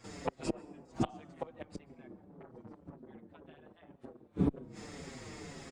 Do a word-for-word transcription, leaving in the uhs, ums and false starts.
Just like it's a six foot M C connector. We're going to cut that in half.